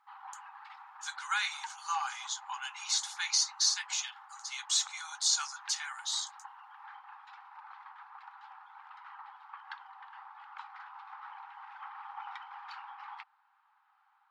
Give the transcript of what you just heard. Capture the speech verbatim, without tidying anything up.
The grave lies on an east-facing section of the obscured southern terrace.